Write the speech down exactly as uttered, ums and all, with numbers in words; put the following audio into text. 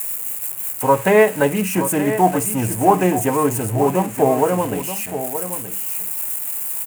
Про те, навіщо ці літописні зводи з'явилися згодом, поговоримо нижче.